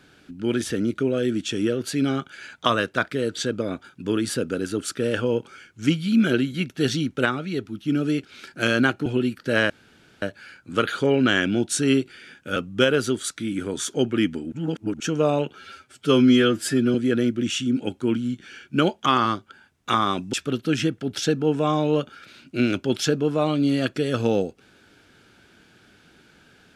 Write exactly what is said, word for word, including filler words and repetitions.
Borise Nikolajeviče Jelcina, ale také třeba Borise Berezovského. Vidíme lidi, kteří právě Putinovi nakoholí k té vrcholné moci. Berezovský ho s oblibou počoval v tom Jelcinově nejbližším okolí. No a, a protože potřeboval, potřeboval nějakého